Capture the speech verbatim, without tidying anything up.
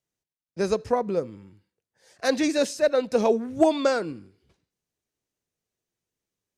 There's a problem. And Jesus said unto her, woman,